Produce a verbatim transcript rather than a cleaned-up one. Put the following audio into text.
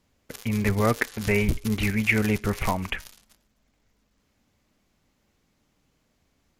in the work they individually performed.